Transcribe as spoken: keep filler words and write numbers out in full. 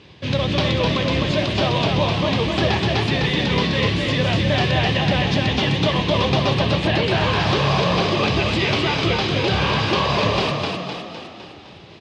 Зрозумів мені вже стало похою все. Сірі люди, сіра стеля, я дальше ніж дорогого мотоцикла до серця.